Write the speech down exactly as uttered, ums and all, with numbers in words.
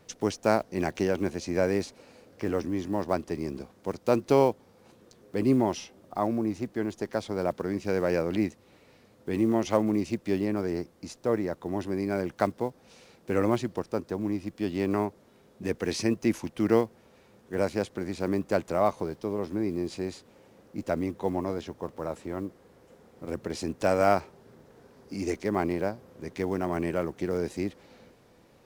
respuesta en aquellas necesidades que los mismos van teniendo. Por tanto, venimos a un municipio, en este caso de la provincia de Valladolid, venimos a un municipio lleno de historia como es Medina del Campo, pero lo más importante, a un municipio lleno de presente y futuro, gracias precisamente al trabajo de todos los medinenses y también, como no, de su corporación representada, y de qué manera, de qué buena manera, lo quiero decir,